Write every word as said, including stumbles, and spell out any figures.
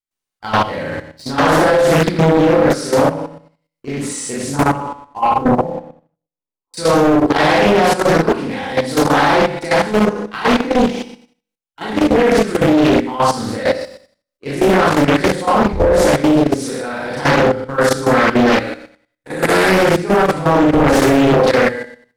out there. So now that it's really but still, it's it's not optimal. So I think that's what they're looking at. And so I definitely, I think, I think there's going to be an awesome fit. If you know, because Bobby Portis, I think, is a type of person where I'd be like, if you don't have to follow me, where